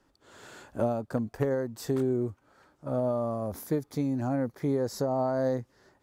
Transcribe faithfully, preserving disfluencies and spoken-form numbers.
uh, compared to uh, fifteen hundred P S I